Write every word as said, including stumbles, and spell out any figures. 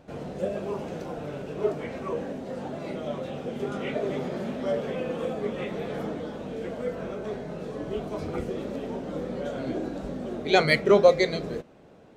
ಇಲ್ಲ ಮೆಟ್ರೋ ಬಗ್ಗೆ